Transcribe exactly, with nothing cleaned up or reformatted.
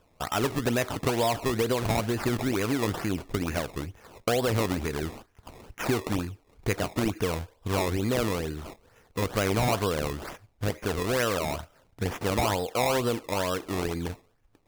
I looked at the Mexico roster. They don't have this injury. Everyone seems pretty healthy. All the heavy hitters. Chucky, Tecapito, Raul Jimenez, Efrain Alvarez, Hector Herrera, Pescarajo, all of them are in